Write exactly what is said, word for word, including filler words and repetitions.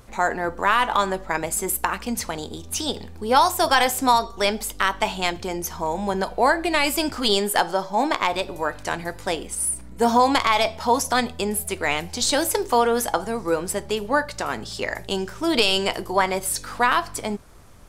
partner Brad on the premises back in twenty eighteen. We also got a small glimpse at the Hamptons home when the organizing queens of the home edit worked on her place. The home edit post on Instagram to show some photos of the rooms that they worked on here, including Gwyneth's craft and